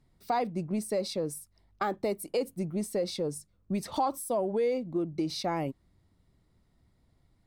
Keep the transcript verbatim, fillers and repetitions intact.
five degrees celsius and thirty-eight degrees celsius with hot sun wey go dey shine.